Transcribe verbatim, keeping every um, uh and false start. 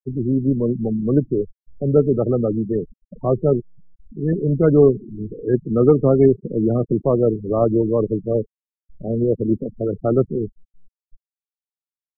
ही भी मुल्क थे अंदर से दखलंदाजी थे। खासकर इनका जो एक नज़र था कि यहाँ खलीफा अगर राज होगा और खलीफा आएंगे खलीफा खिलाफत